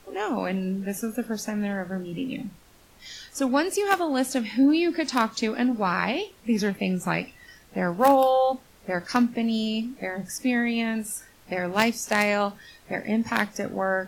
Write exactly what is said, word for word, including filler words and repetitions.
No, and this is the first time they're ever meeting you. So once you have a list of who you could talk to and why, these are things like their role, their company, their experience, their lifestyle, their impact at work,